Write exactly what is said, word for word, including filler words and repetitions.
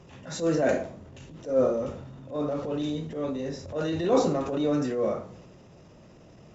so it's like the oh Napoli draw this oh they they lost to Napoli one zero ah